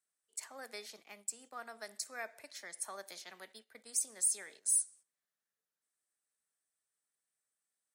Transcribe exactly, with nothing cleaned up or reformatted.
Television and De Bonaventura Pictures Television would be producing the series.